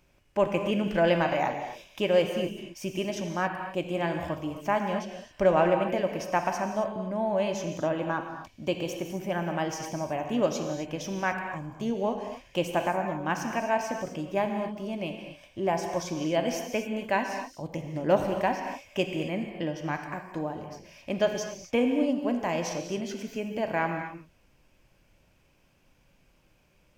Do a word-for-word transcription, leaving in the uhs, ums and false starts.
porque tiene un problema real. Quiero decir, si tienes un Mac que tiene a lo mejor diez años, probablemente lo que está pasando no es un problema de que esté funcionando mal el sistema operativo, sino de que es un Mac antiguo que está tardando más en cargarse porque ya no tiene las posibilidades técnicas o tecnológicas que tienen los Mac actuales. Entonces, ten muy en cuenta eso, tiene suficiente RAM,